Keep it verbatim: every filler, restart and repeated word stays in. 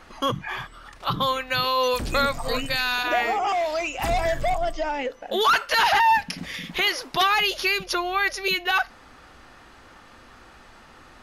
Oh no, purple guy! No, wait, I apologize! What the heck? His body came towards me and knocked